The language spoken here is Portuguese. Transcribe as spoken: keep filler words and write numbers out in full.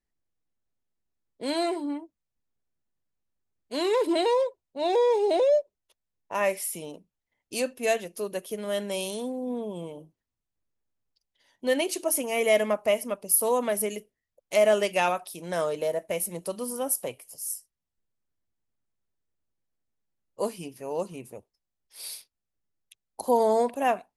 Uhum, uhum, uhum. Ai, sim. E o pior de tudo é que não é nem. Não é nem tipo assim, ah, ele era uma péssima pessoa, mas ele era legal aqui. Não, ele era péssimo em todos os aspectos. Horrível, horrível. Compra.